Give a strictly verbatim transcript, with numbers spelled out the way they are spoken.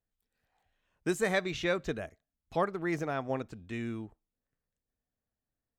This is a heavy show today. Part of the reason I wanted to do